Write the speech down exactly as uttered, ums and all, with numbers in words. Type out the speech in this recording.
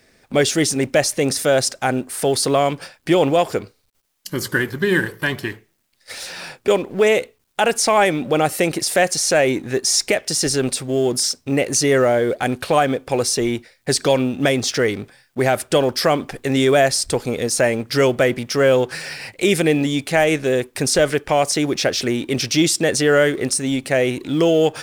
most recently Best Things First and False Alarm. Bjorn, welcome. It's great to be here. Thank you. Bjorn, we're at a time when I think it's fair to say that skepticism towards net zero and climate policy has gone mainstream. We have Donald Trump in the U S talking, saying drill, baby, drill. Even in the U K, the Conservative Party, which actually introduced net zero into the U K law,